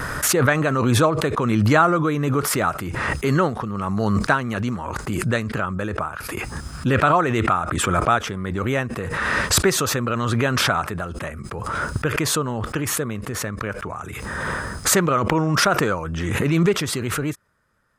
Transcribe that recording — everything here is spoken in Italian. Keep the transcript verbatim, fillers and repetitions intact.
vengano risolte con il dialogo e i negoziati e non con una montagna di morti da entrambe le parti. Le parole dei papi sulla pace in Medio Oriente spesso sembrano sganciate dal tempo, perché sono tristemente sempre attuali. Sembrano pronunciate oggi ed invece si riferiscono